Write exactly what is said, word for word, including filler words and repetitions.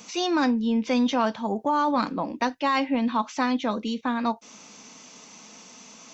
斯文現正在土瓜灣龍德街勸學生早啲返屋